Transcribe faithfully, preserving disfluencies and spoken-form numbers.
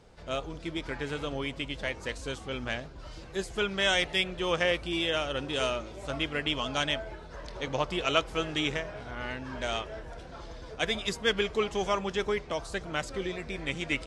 उनकी भी क्रिटिसिज्म हुई थी कि शायद सेक्सिस्ट फिल्म है। इस फिल्म में आई थिंक जो है कि संदीप रेड्डी वांगा ने एक बहुत ही अलग फिल्म दी है एंड आई थिंक इसमें बिल्कुल सो फार मुझे कोई टॉक्सिक मैस्कुलिनिटी नहीं दिखी।